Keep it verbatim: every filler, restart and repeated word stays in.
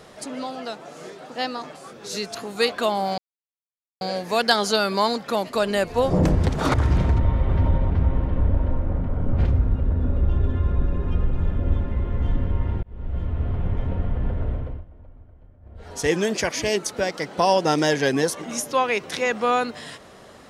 Tout le monde, vraiment. J'ai trouvé qu'on on va dans un monde qu'on connaît pas. C'est venu me chercher un petit peu à quelque part dans ma jeunesse. L'histoire est très bonne.